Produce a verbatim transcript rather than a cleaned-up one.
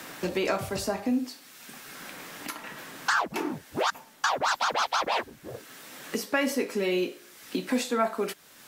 the beat off for a second. It's basically, you push the record